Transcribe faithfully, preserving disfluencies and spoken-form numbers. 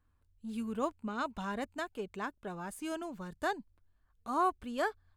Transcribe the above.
યુરોપમાં ભારતના કેટલાક પ્રવાસીઓનું વર્તન અપ્રિય